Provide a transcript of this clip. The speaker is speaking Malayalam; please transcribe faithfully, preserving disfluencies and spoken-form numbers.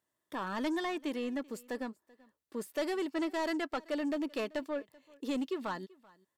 കാലങ്ങളായി തിരയുന്ന പുസ്തകം പുസ്തക വിൽപ്പനക്കാരന്റെ പക്കലുണ്ടെന്ന് കേട്ടപ്പോൾ എനിക്ക് വല്ല